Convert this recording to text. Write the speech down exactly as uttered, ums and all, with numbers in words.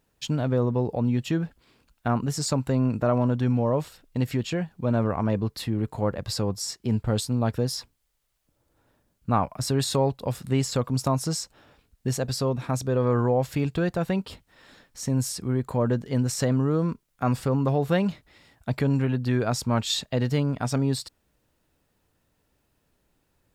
available on YouTube. Um, this is something that I want to do more of in the future whenever I'm able to record episodes in person like this. Now, as a result of these circumstances, this episode has a bit of a raw feel to it, I think. Since we recorded in the same room and filmed the whole thing, I couldn't really do as much editing as I'm used to.